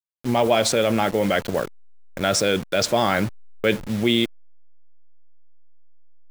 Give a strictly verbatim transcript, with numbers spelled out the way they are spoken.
my wife said, I'm not going back to work. And I said, that's fine. But we